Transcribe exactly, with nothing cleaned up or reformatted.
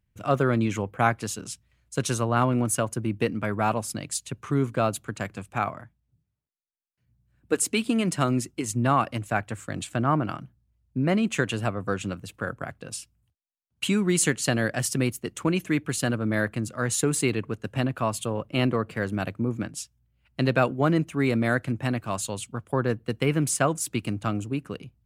with other unusual practices, such as allowing oneself to be bitten by rattlesnakes to prove God's protective power. But speaking in tongues is not, in fact, a fringe phenomenon. Many churches have a version of this prayer practice. Pew Research Center estimates that twenty-three percent of Americans are associated with the Pentecostal and or charismatic movements, and about one in three American Pentecostals reported that they themselves speak in tongues weekly,